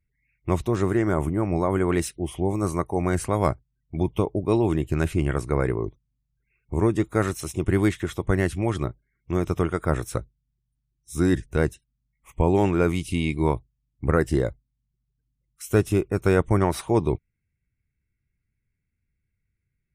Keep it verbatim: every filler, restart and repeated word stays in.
Но в то же время в нем улавливались условно знакомые слова, будто уголовники на фене разговаривают. Вроде кажется с непривычки, что понять можно, но это только кажется. «Зырь, тать, в полон ловите его, братья». Кстати, это я понял сходу.